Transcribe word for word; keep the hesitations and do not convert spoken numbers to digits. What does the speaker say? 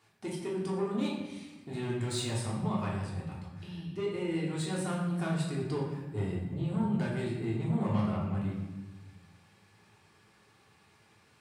ってきてるところにロシア産も上がり始めたと。で、えー、ロシア産に関して言うと、えー、日本だけ、えー、日本はまだあんまり